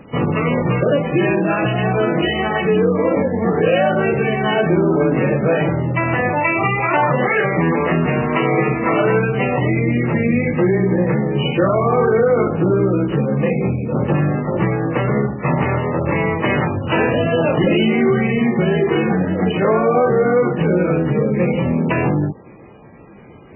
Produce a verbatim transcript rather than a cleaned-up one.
But yes, I everything I do, everything I do was everything. Sure good to me. Wee-wee baby, sure good to me.